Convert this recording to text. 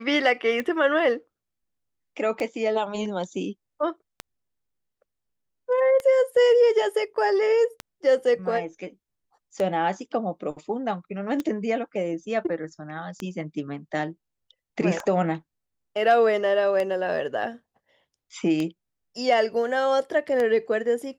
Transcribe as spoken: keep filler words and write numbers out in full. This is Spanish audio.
Vi la que dice Manuel. Creo que sí es la misma, sí. Oh. Ay, esa serie, ya sé cuál es. Ya sé Ma, cuál. es que sonaba así como profunda, aunque uno no entendía lo que decía, pero sonaba así sentimental, Bueno, tristona. era buena, era buena, la verdad. Sí. ¿Y alguna otra que le recuerde así